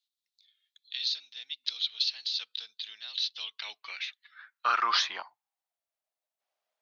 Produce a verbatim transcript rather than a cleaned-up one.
És endèmic dels vessants septentrionals del Caucas, a Rússia.